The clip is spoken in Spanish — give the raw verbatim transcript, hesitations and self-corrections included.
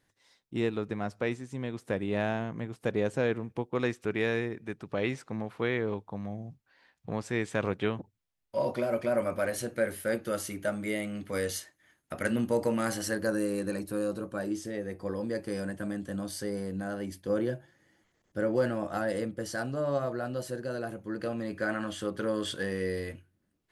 Y de los demás países sí me gustaría, me gustaría saber un poco la historia de, de tu país, cómo fue o cómo, cómo se desarrolló. Oh, claro, claro, me parece perfecto. Así también, pues, aprendo un poco más acerca de, de la historia de otros países, de Colombia, que honestamente no sé nada de historia. Pero bueno, a- empezando hablando acerca de la República Dominicana, nosotros, eh,